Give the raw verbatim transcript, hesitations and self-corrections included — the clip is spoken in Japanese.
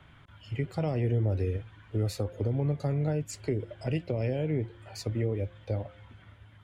昼から夜まで、およそ子供の考えつくありとあらゆる遊びをやった。